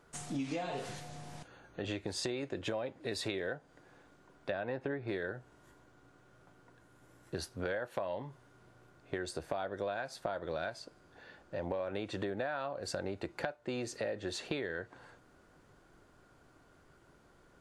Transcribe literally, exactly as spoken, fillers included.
You got it. As you can see, the joint is here. Down in through here is the bare foam. Here's the fiberglass, fiberglass. And what I need to do now is I need to cut these edges here